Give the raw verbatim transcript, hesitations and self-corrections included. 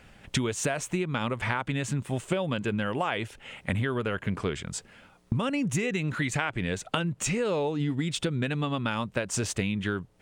to assess the amount of happiness and fulfillment in their life, and here were their conclusions. Money did increase happiness until you reached a minimum amount that sustained your